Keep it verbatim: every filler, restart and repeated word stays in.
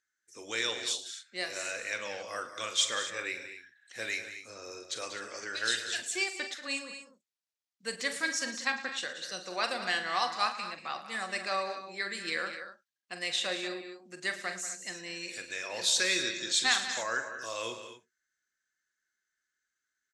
the whales, yes. uh, and all are going to start heading heading uh, to other other Which areas. You can see it between the difference in temperatures that the weathermen are all talking about. You know, they go year to year, and they show you the difference in the. And they all say that this temps. is part of